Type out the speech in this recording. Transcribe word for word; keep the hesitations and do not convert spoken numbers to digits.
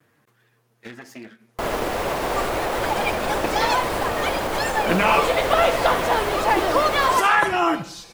Es decir... Enough! Silence!